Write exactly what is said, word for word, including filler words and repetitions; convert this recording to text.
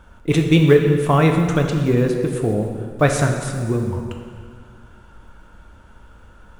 It had been written five and twenty years before by Sampson Wilmot.